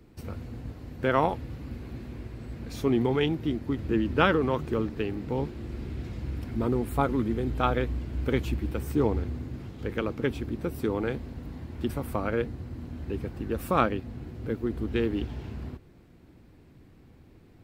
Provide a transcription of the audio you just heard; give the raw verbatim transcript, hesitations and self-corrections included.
Però sono i momenti in cui devi dare un occhio al tempo, ma non farlo diventare precipitazione, perché la precipitazione ti fa fare dei cattivi affari, per cui tu devi